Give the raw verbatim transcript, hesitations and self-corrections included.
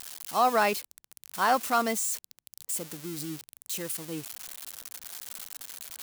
All right, I'll promise, said the Wuzu cheerfully.